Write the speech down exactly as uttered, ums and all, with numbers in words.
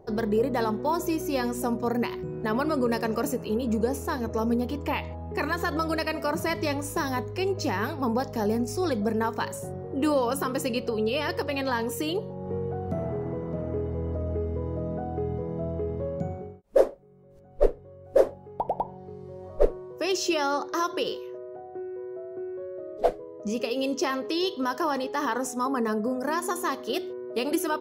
berdiri dalam posisi yang sempurna. Namun menggunakan korset ini juga sangatlah menyakitkan. Karena saat menggunakan korset yang sangat kencang, membuat kalian sulit bernafas. Duh, sampai segitunya ya kepengen langsing? Facial A P. Jika ingin cantik, maka wanita harus mau menanggung rasa sakit yang disebabkan